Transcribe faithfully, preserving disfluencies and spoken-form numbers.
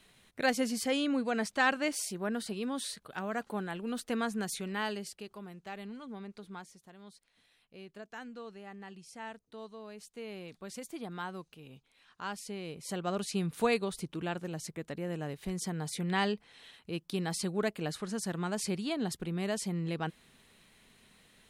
Gracias, Isaí. Muy buenas tardes. Y bueno, seguimos ahora con algunos temas nacionales que comentar. En unos momentos más estaremos eh, tratando de analizar todo este, pues este llamado que hace Salvador Cienfuegos, titular de la Secretaría de la Defensa Nacional, eh, quien asegura que las Fuerzas Armadas serían las primeras en levantar